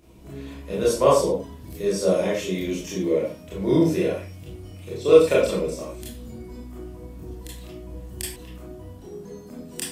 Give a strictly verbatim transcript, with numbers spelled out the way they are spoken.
And this muscle is uh, actually used to, uh, to move the eye. Okay, so let's cut some of this off.